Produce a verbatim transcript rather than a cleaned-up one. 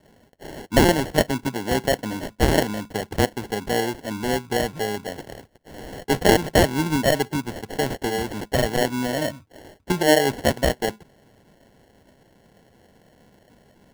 Living and stepping people wake up and impediment to purpose their days and live their very best. It's time to start reading other people's success stories and start writing their own. People always talk about their